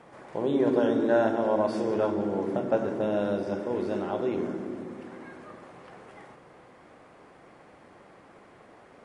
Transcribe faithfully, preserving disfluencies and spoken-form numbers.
ومن يطع الله ورسوله فقد فاز فوزا عظيما.